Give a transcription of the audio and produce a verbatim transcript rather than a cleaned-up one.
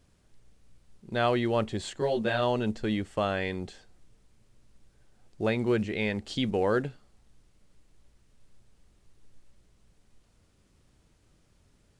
Now you want to scroll down until you find Language and Keyboard.